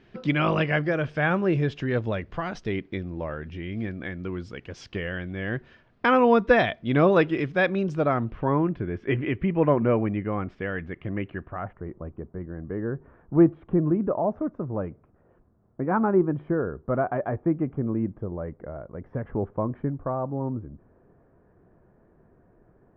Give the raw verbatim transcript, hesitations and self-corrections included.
You know, like I've got a family history of like prostate enlarging, and, and there was like a scare in there. I don't want that. You know, like if that means that I'm prone to this, if, if people don't know, when you go on steroids, it can make your prostate like get bigger and bigger, which can lead to all sorts of like, like I'm not even sure, but I, I think it can lead to like uh, like sexual function problems and